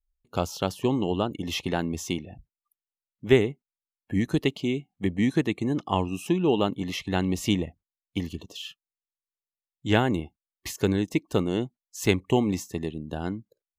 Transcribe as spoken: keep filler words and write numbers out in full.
kastrasyonla olan ilişkilenmesiyle ve büyük öteki ve büyük ötekinin arzusuyla olan ilişkilenmesiyle ilgilidir. Yani psikanalitik tanı semptom listelerinden,